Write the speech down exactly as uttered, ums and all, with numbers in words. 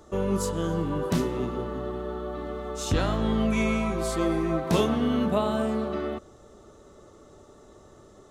像一艘澎湃